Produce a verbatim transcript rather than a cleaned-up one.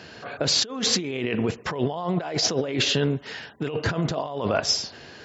associated with prolonged isolation that'll come to all of us.